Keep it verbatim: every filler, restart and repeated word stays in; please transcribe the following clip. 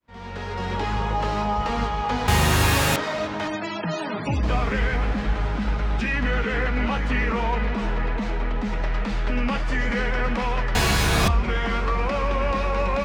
Mattiremo